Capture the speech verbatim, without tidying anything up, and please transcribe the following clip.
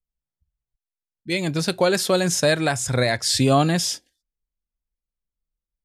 Bien, entonces, ¿cuáles suelen ser las reacciones